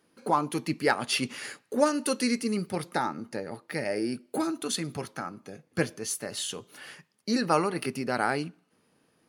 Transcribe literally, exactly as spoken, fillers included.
quanto ti piaci, quanto ti ritieni importante, ok? Quanto sei importante per te stesso, il valore che ti darai